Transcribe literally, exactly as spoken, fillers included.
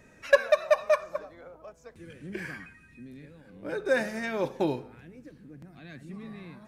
What the hell? 아니죠, 그건 형. 아니야, 지민이.